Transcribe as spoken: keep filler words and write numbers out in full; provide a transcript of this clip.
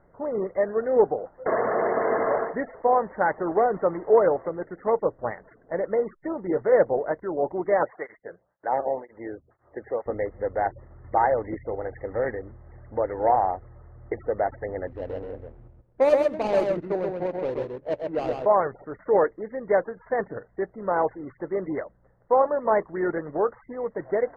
clean, and renewable. This farm tractor runs on the oil from the Tetrofa plant, and it may soon be available at your local gas station. Not only does Tetrofa make the best biodiesel when it's converted, but raw, it's the best thing in a jet engine. Farm Biodiesel Incorporated, F B I Farms for short, is in Desert Center, fifty miles east of Indio. Farmer Mike Reardon works here with a dedicated